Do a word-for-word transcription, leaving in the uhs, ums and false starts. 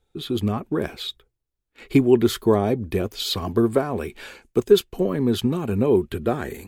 This is not rest. He will describe death's somber valley, but this poem is not an ode to dying.